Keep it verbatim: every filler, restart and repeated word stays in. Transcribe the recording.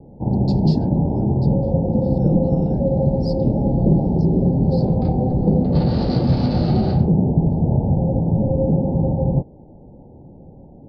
To check one to pull the fell hide skin over one's ears.